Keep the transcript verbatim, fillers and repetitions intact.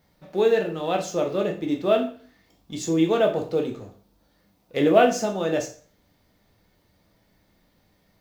puede renovar su ardor espiritual y su vigor apostólico. El bálsamo de la